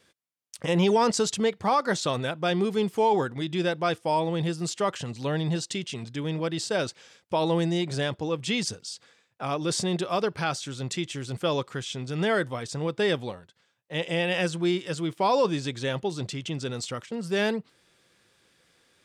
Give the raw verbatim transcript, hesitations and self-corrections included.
And he wants us to make progress on that by moving forward. We do that by following his instructions, learning his teachings, doing what he says, following the example of Jesus, uh, listening to other pastors and teachers and fellow Christians and their advice and what they have learned. And, and as we as we follow these examples and teachings and instructions, then